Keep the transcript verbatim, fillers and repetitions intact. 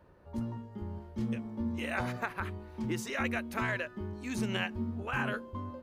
Yeah, you see, I got tired of using that ladder